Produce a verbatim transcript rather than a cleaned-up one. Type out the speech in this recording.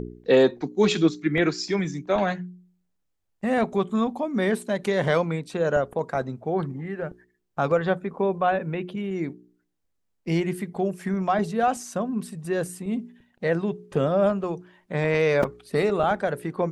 É, tu curte dos primeiros filmes, então, é? É, eu curto no começo, né? Que realmente era focado em corrida. Agora já ficou ba- meio que. Ele ficou um filme mais de ação, vamos se dizer assim. É lutando, é, sei lá, cara, ficou